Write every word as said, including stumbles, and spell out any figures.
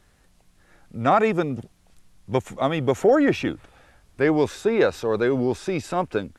Not even, bef- I mean, before you shoot. They will see us or they will see something